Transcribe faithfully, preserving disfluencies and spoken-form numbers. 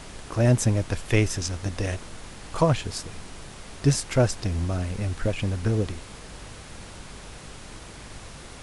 glancing at the faces of the dead, cautiously, distrusting my impressionability.